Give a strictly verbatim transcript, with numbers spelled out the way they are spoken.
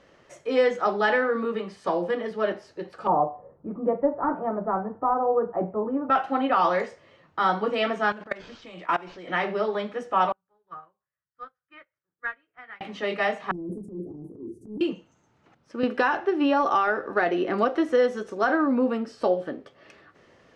Is a letter removing solvent is what it's it's called. You can get this on Amazon. This bottle was, I believe, about twenty dollars. Um, with Amazon, the price has changed, obviously, and I will link this bottle below. So let's get ready, and I can show you guys how to take it. So we've got the V L R ready, and what this is, it's letter removing solvent.